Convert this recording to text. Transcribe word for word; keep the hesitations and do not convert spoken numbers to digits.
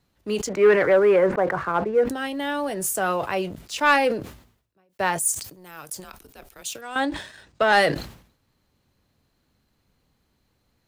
me to do, and it really is like a hobby of mine now. And so I try my best now to not put that pressure on, but